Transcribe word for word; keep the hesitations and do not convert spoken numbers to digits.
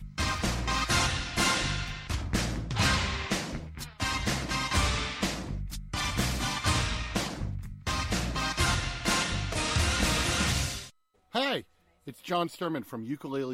Hey, it's John Sturman from Ukulele